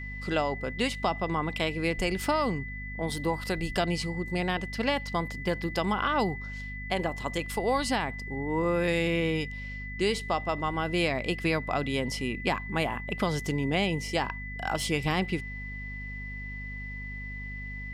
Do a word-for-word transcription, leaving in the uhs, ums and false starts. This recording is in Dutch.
gelopen. Dus papa en mama kregen weer telefoon. Onze dochter die kan niet zo goed meer naar de toilet, want dat doet allemaal auw. En dat had ik veroorzaakt. Oei. Dus papa en mama weer. Ik weer op audiëntie. Ja, maar ja, ik was het er niet mee eens. Ja, als je een geheimpje